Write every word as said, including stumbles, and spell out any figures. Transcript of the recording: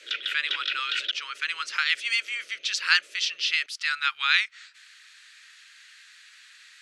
If anyone knows a joint, if anyone's had, if you if you if you've just had fish and chips down that way.